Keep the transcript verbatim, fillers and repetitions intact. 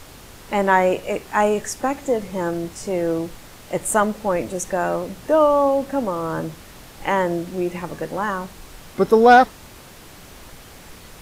And I, I expected him to, at some point, just go, "Oh, come on," and we'd have a good laugh. But the laugh